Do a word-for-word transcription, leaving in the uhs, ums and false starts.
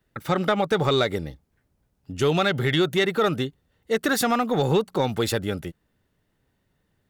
ପ୍ଲାଟଫର୍ମଟା ମତେ ଭଲ ଲାଗେନି। ଯୋଉମାନେ ଭିଡିଓ ତିଆରି କରନ୍ତି, ଏଥିରେ ସେମାନଙ୍କୁ ବହୁତ କମ୍ ପଇସା ଦିଅନ୍ତି।